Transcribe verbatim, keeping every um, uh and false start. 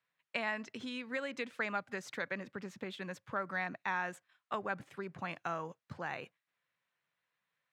And he really did frame up this trip and his participation in this program as a Web three point oh play.